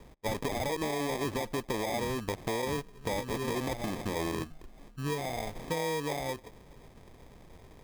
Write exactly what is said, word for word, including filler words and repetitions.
Like, I don't know what was up with the water before, but it must be snowing. Yeah, so like...